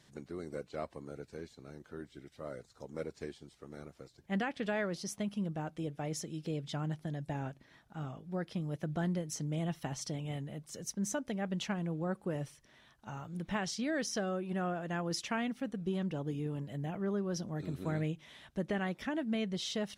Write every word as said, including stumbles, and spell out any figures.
been doing that japa meditation. I encourage you to try it. It's called Meditations for Manifesting. And Doctor Dyer was just thinking about the advice that you gave Jonathan about uh, working with abundance and manifesting, and it's it's been something I've been trying to work with um, the past year or so, you know, and I was trying for the B M W, and, and that really wasn't working mm-hmm. for me. But then I kind of made the shift